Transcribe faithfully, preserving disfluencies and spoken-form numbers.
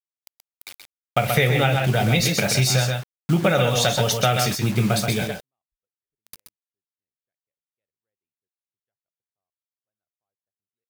Per fer una lectura més precisa, l'operador s'acosta al circuit investigat.